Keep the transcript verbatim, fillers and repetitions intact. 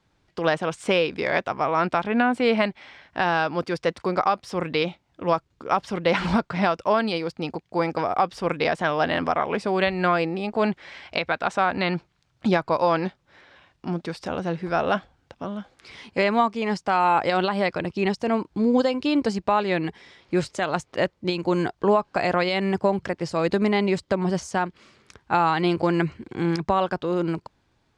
tulee sellaista savior tavallaan tarinaa siihen, äh, mutta just, että kuinka absurdi, luok, absurdeja luokkajaot on ja just niin kuin kuinka absurdia sellainen varallisuuden noin niin kuin epätasainen jako on, mutta just sellaisella hyvällä tavalla. Joo, ja mua kiinnostaa ja on lähiaikoina kiinnostanut muutenkin tosi paljon just sellaista, että niin kuin luokkaerojen konkretisoituminen just tommosessa äh, niin kuin mm, palkatun